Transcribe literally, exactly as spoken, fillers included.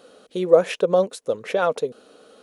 He rushed amongst them, shouting,